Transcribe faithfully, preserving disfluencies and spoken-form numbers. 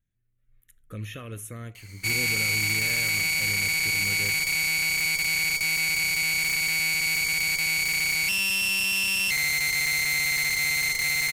Comme Charles cinq, bourreau de la rivière, elle est nature modeste.